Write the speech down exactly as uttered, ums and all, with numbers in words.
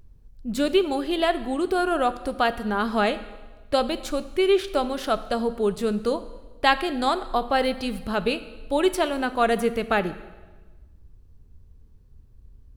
যদি মহিলার গুরুতর রক্তপাত না হয়, তবে ছত্রিশতম সপ্তাহ পর্যন্ত তাকে নন অপারেটিভভাবে পরিচালনা করা যেতে পারে।